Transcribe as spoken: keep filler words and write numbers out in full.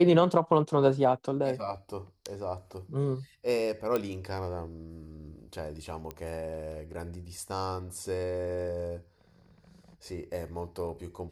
Quindi non troppo lontano da Seattle, dai. Esatto, esatto. Mm. E però lì in Canada, mm, cioè diciamo che grandi distanze, sì, è molto più complicato.